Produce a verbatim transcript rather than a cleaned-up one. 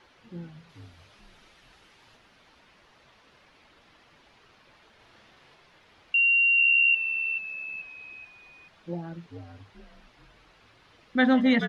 うん。うん。Claro. Claro. Mas não tinhas